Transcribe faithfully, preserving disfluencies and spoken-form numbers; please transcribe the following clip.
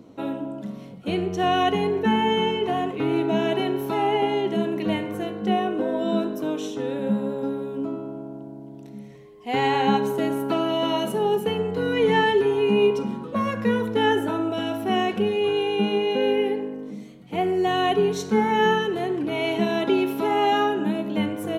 Hinter den Wäldern, über den Feldern glänzet der Mond so schön. Herbst ist da, so singt euer Lied, mag auch der Sommer vergehen. Heller die Sterne, näher die Ferne, glänzet